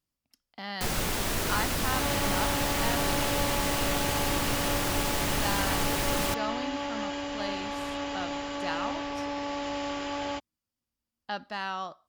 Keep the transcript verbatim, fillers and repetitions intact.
And I have enough evidence that going from a place of doubt about